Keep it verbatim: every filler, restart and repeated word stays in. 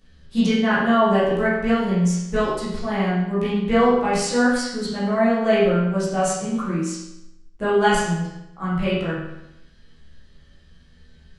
He did not know that the brick buildings, built to plan, were being built by serfs whose manorial labor was thus increased, though lessened, on paper.